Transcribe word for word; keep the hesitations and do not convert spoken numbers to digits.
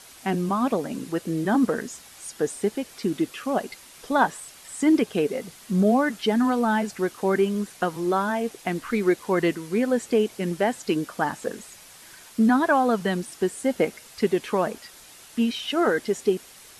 and modeling with numbers specific to Detroit, plus syndicated, more generalized recordings of live and pre-recorded real estate investing classes, not all of them specific to Detroit. Be sure to stay